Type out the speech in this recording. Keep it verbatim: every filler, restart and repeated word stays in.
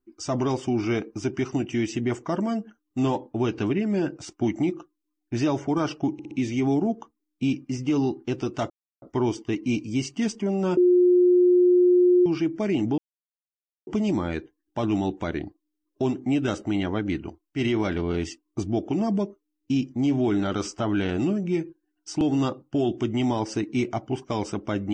собрался уже запихнуть ее себе в карман, но в это время спутник взял фуражку из его рук и сделал это так просто и естественно. Уже парень был понимает, подумал парень. Он не даст меня в обиду. Переваливаясь с боку на бок и невольно расставляя ноги, словно пол поднимался и опускался под ним,